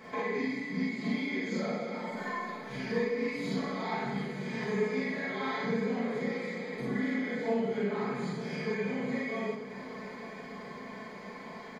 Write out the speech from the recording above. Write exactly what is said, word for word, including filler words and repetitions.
Over their lives. They don't take